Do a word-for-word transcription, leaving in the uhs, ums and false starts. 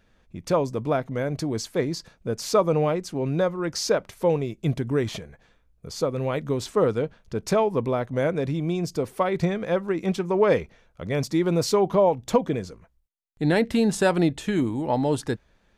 He tells the black man to his face that Southern whites will never accept phony integration. The Southern white goes further to tell the black man that he means to fight him every inch of the way, against even the so-called tokenism. In nineteen seventy-two, almost a